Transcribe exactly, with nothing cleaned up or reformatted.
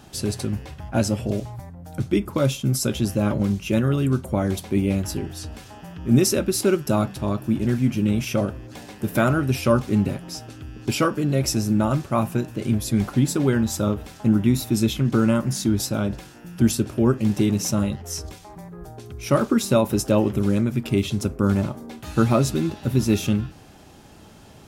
system as a whole. A big question such as that one generally requires big answers. In this episode of Doc Talk, we interview Janae Sharp, the founder of the Sharp Index. The Sharp Index is a nonprofit that aims to increase awareness of and reduce physician burnout and suicide through support and data science. Sharp herself has dealt with the ramifications of burnout. Her husband, a physician,